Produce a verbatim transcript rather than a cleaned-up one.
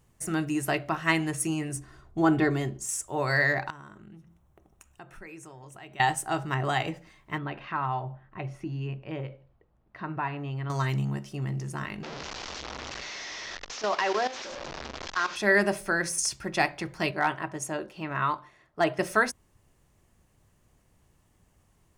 some of these like behind the scenes wonderments or um, appraisals, I guess, of my life and like how I see it combining and aligning with human design. So I was, after the first Project Your Playground episode came out, like the first